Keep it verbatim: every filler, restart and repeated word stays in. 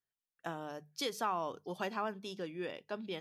呃介绍我回台湾的第一个月跟别人